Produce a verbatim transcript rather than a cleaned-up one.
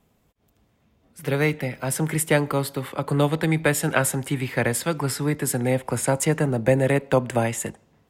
Здравейте, аз съм Кристиян Костов. Ако новата ми песен "Аз съм ти" ви харесва, гласувайте за нея в класацията на БНР Топ двайсет.